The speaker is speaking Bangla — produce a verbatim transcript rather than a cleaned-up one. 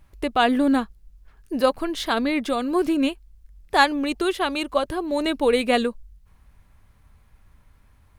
থাকতে পারল না যখন স্বামীর জন্মদিনে তার মৃত স্বামীর কথা মনে পড়ে গেল।